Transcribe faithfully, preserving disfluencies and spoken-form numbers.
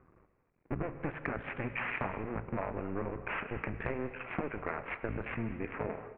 The book discussed each song with Marlon wrote and contained photographs never seen before.